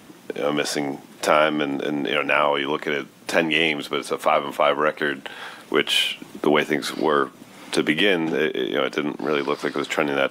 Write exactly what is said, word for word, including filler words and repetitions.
you know, missing time, and, and you know now you look at it, ten games, but it's a five and five record, which the way things were to begin, it, you know, it didn't really look like it was trending that